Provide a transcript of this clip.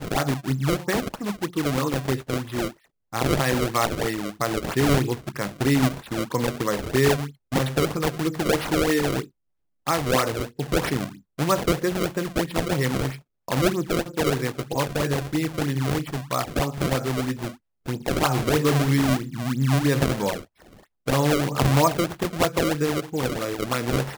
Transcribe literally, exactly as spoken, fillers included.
sabe? E não pensa que no futuro não, na questão de ah, ele vai, vai falecer, eu vou ficar triste, como é que vai ser, mas pensa naquilo que vai ser agora, né? Porque assim, uma certeza vai ser no frente de morrer, mas ao mesmo tempo, por exemplo, posso sair daqui, infelizmente, passar um senador ali de um carro e me levar embora. Então, a morte sempre vai estar lidando com ele, mas de maneira